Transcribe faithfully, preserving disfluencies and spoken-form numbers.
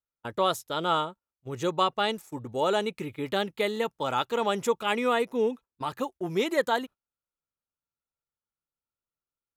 धाकटो आसतना म्हज्या बापायन फुटबॉल आनी क्रिकेटांत केल्ल्या पराक्रमांच्यो काणयो आयकूंक म्हाका उमेद येताली.